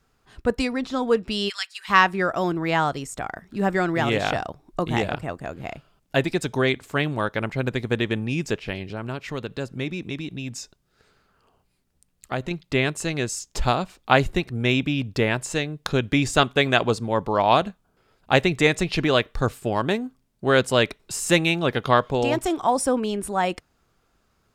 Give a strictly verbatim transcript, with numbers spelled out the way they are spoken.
But the original would be like you have your own reality star. You have your own reality yeah. show. Okay, yeah. okay, okay, okay. I think it's a great framework, and I'm trying to think if it even needs a change. I'm not sure that it does. Maybe, maybe it needs... I think dancing is tough. I think maybe dancing could be something that was more broad. I think dancing should be like performing, where it's like singing, like a carpool. Dancing also means like